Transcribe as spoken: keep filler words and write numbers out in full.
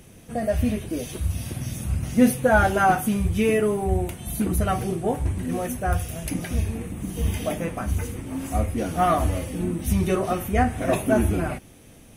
La Philippines. Justa la Singero Sirusalam Urbo, ¿cómo estás? Alfian. Ah, Singero Alfian.